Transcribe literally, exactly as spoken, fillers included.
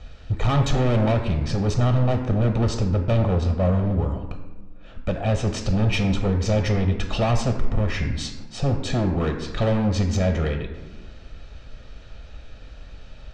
In contour and markings, it was not unlike the noblest of the Bengals of our own world. But as its dimensions were exaggerated to colossal proportions, so too were its colorings exaggerated.